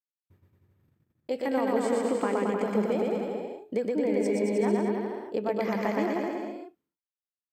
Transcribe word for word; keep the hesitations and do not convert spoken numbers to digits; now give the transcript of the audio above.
এখানে অবশ্যই একটু পানি দিতে হবে। দেখুন নেড়ে চেড়ে নিলাম। এবার ঢাকা দিয়ে